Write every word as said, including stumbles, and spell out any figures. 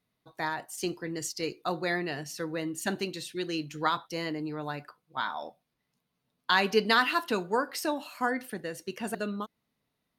that synchronistic awareness or when something just really dropped in and you were like, wow, I did not have to work so hard for this because of the